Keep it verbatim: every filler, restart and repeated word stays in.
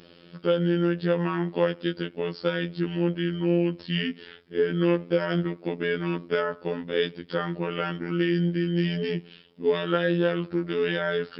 kanino jaman ko kete ko saiji mundi nuti e noddandu ko be nodda kon beyti kanko landu lendi nini wala yaltude o yayi